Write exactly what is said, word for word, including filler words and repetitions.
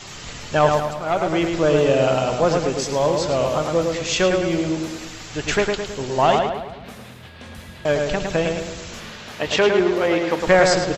Now, my other replay uh, was a bit slow, so I'm going to show you the trick light uh, campaign and show you a comparison